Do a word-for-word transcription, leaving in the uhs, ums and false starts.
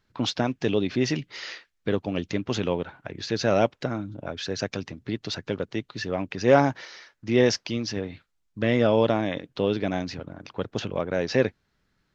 constante, lo difícil, pero con el tiempo se logra. Ahí usted se adapta, ahí usted saca el tiempito, saca el ratico y se va, aunque sea diez, quince, media hora, eh, todo es ganancia, ¿verdad? El cuerpo se lo va a agradecer.